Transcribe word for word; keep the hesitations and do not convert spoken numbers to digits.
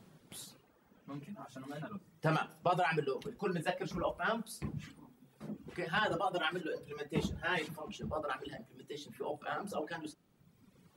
ممكن عشان ما نلغي. تمام، بقدر اعمل له الكل متذكر شو الاوب امبس؟ اوكي، هذا بقدر اعمل له امبلمنتيشن، هاي الفانكشن بقدر اعملها امبلمنتيشن في اوب امبس او كان